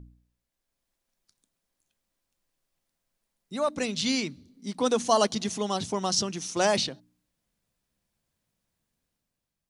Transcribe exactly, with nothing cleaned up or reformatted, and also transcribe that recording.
E eu aprendi, e quando eu falo aqui de formação de flecha,